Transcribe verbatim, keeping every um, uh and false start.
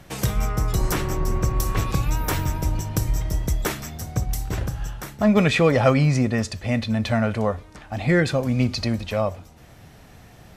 I'm going to show you how easy it is to paint an internal door, and here's what we need to do the job.